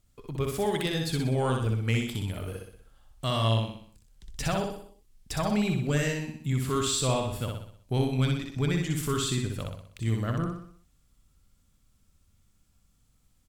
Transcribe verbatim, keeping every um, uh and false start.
before we get into more of the making of it, um, tell tell me when you first saw the film. Well, when when did you first see the film? Do you remember?